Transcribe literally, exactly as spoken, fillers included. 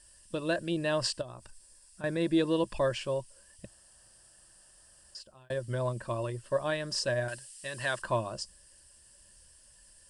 But let me now stop. I may be a little partial, eye of melancholy, for I am sad, and have cause.